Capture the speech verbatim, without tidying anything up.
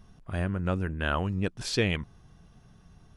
I am another now, and yet the same.